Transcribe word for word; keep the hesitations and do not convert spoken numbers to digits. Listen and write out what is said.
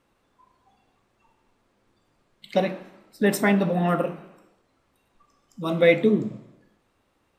Correct. So let's find the Born order. one by two.